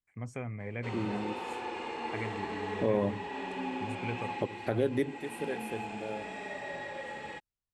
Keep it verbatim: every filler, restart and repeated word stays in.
مثلا ميلان الجناح، الحاجات دي ال- اه. السبليتر. طب الحاجات دي بتفرق في ال